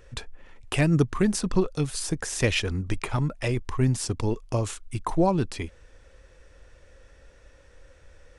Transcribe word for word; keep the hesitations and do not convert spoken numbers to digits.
Can the principle of succession become a principle of equality?